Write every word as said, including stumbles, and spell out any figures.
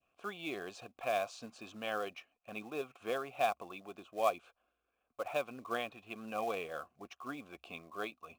Three years had passed since his marriage, and he lived very happily with his wife, but heaven granted him no heir, which grieved the king greatly.